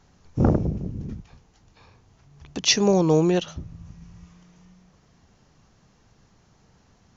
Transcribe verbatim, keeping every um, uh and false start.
Почему он умер?